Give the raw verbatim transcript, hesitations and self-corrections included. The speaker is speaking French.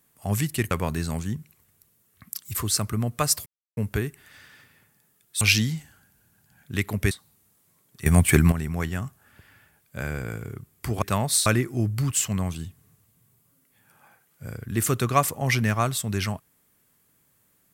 envie de quelqu'un, avoir des envies, il ne faut simplement pas se tromper. L'énergie, les compétences, éventuellement les moyens, euh, pour aller au bout de son envie. Euh, les photographes, en général, sont des gens